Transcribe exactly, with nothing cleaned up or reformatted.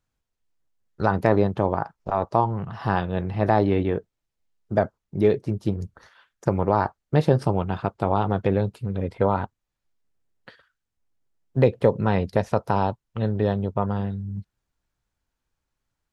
หลังจากเรียนจบอะเราต้องหาเงินให้ได้เยอะๆแบบเยอะจริงๆสมมติว่าไม่เชิงสมมตินะครับแต่ว่ามันเป็นเรื่องจริงเลยที่ว่าเด็กจบใหม่จะสตาร์ทเงินเดือนอยู่ประมาณ